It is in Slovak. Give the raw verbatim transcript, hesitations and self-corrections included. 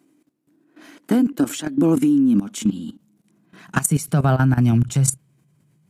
Tento však bol výnimočný. Asistovala na ňom čest